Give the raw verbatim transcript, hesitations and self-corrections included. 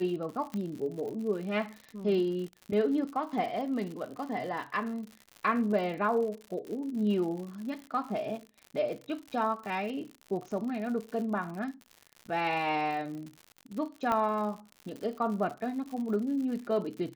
tùy vào góc nhìn của mỗi người ha. Ừm. Thì nếu như có thể mình vẫn có thể là ăn ăn về rau củ nhiều nhất có thể để giúp cho cái cuộc sống này nó được cân bằng á, và giúp cho những cái con vật đó nó không đứng nguy cơ bị tuyệt